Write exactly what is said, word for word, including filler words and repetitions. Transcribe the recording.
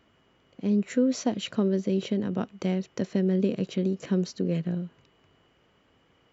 and through such conversations about death the family actually comes together